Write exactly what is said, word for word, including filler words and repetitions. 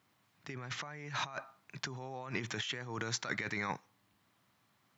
They might find it hard to hold on if the shareholders start getting out.